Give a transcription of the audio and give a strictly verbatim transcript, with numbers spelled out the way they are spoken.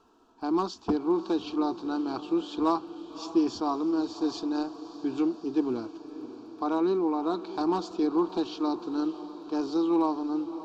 Hamas terror təşkilatına məxsus silah istehsalı müəssisəsinə hücum ediblər. Paralel olarak Hamas terror təşkilatının Qəzza zolağının